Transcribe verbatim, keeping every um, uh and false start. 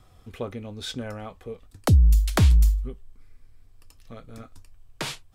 and plug in on the snare output. Oop, like that.